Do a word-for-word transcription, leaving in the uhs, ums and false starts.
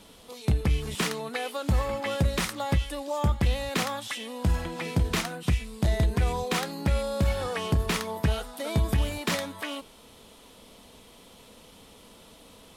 Cause you'll never know what it's like to walk in our shoes. And no one knows the things we've been through.